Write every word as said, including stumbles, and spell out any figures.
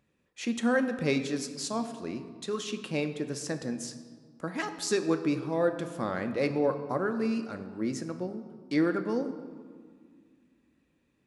She turned the pages softly till she came to the sentence, "Perhaps it would be hard to find a more utterly unreasonable, irritable,